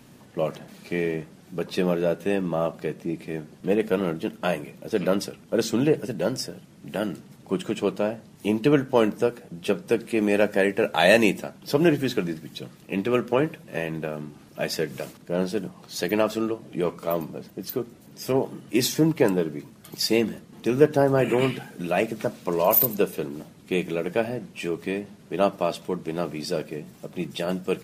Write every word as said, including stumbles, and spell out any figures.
Plot है कि बच्चे मर जाते हैं, माँ कहती है कि मेरे करण अर्जुन आएंगे। अच्छा डन सर, अरे सुन ले, अच्छा डन सर, डन। कुछ कुछ होता है इंटरवल पॉइंट तक, जब तक कि मेरा कैरेक्टर आया नहीं था सबने रिफ्यूज कर दी थी picture. Interval point and I said done. Karan sir second half soon low, your काम, इट्स गुड। सो इस फिल्म के अंदर भी सेम है। Till the time I don't like the plot of the film ना, कि एक लड़का है जो कि बिना पासपोर्ट बिना वीजा के अपनी जान पर